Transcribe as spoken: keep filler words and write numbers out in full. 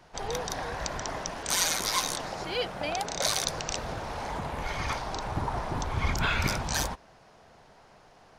Shoot, man.